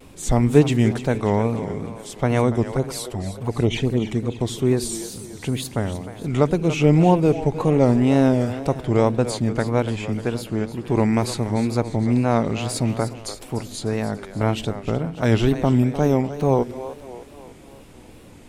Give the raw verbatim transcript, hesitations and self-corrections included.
Sam wydźwięk tego wspaniałego tekstu w okresie Wielkiego Postu jest czymś wspaniałym. Dlatego, że młode pokolenie, to, które obecnie tak bardzo się interesuje kulturą masową, zapomina, że są tacy twórcy jak Brandstätter, a jeżeli pamiętają, to